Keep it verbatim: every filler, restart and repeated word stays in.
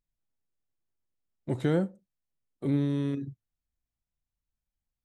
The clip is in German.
Okay. Ähm,